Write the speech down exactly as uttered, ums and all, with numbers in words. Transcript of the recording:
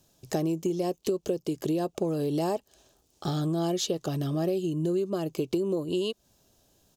गिरायकांनी दिल्यात त्यो प्रतिक्रिया पळयल्यार आंगार शेकना मरे ही नवी मार्केटिंग मोहीम.